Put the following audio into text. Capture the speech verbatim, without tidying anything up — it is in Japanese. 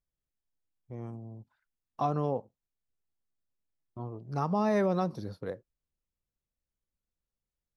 うん。あの、あの名前はなんていうんですか、それ？